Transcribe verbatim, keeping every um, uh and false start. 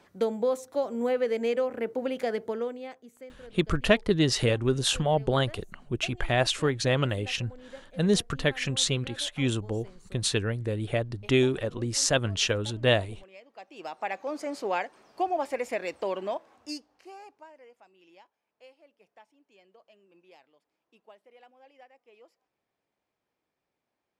Don Bosco, nueve de enero, República de Polonia y Centro. He protected his head with a small blanket, which he passed for examination, and this protection seemed excusable, considering that he had to do at least seven shows a day. Para consensuar cómo va a ser ese retorno y qué padre de familia es el que está sintiendo en enviarlos y cuál sería la modalidad de aquellos